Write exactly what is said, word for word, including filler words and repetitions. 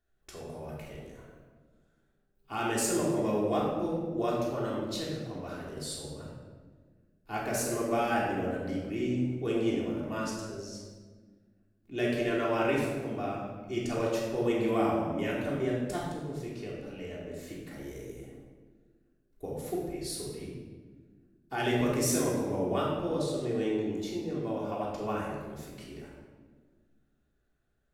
toka Wakenya. Amesema kwamba wapo watu wanamcheka kwamba hajasoma. Akasema baadhi wana degree, wengine wana masters, lakini anawaarifu kwamba itawachukua wengi wao miaka mia tatu kufikia pale amefika yeye. Kwa ufupi, Sudi alikuwa akisema kwamba wapo wasomi wengi nchini ambao hawatowahi kumfikia.